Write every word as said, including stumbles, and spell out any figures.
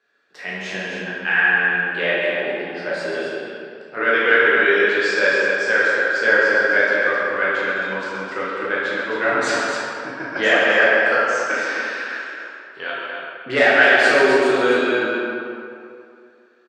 attention and get people interested. I read a great review that just says that Sarah, Sarah says effective drug prevention is most of them drug prevention programs. yeah, yeah, that's, yeah, yeah. Right. So, so the, the